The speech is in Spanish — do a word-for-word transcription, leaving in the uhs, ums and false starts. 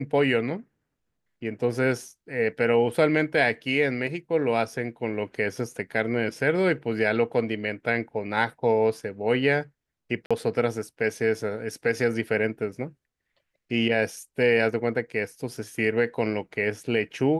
un pollo, ¿no? Y entonces, eh, pero usualmente aquí en México lo hacen con lo que es este carne de cerdo y pues ya lo condimentan con ajo, cebolla y pues otras especies, eh, especias diferentes, ¿no? Y ya este, haz de cuenta que esto se sirve con lo que es lechuga.